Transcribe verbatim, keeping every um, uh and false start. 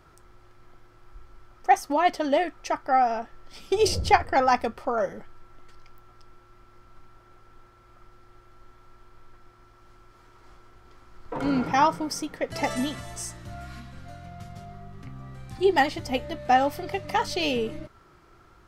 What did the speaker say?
Press Y to load chakra. Use chakra like a pro. Mm, powerful secret techniques. You managed to take the bell from Kakashi.